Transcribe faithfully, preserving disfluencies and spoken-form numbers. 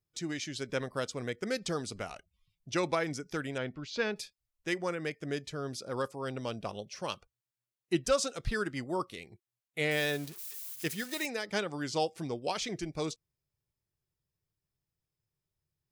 two issues that Democrats want to make the midterms about. Joe Biden's at thirty-nine percent. They want to make the midterms a referendum on Donald Trump. It doesn't appear to be working. And if you're getting that kind of a result from the Washington Post,